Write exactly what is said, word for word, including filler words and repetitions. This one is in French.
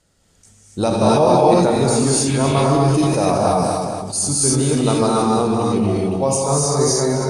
La parole est à Monsieur Jean-Marie Tétart, pour soutenir l'amendement numéro trois cent cinquante.